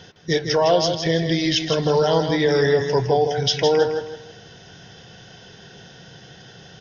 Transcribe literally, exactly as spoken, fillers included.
It draws attendees from around the area for both historic